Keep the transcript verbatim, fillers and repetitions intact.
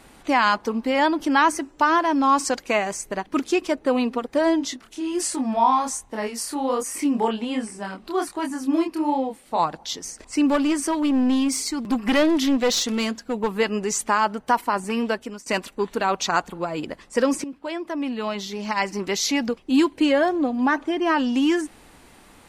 Teatro, um piano que nasce para a nossa orquestra. Por que que é tão importante? Porque isso mostra, isso simboliza duas coisas muito fortes. Simboliza o início do grande investimento que o governo do estado está fazendo aqui no Centro Cultural Teatro Guaíra. Serão cinquenta milhões de reais investidos e o piano materializa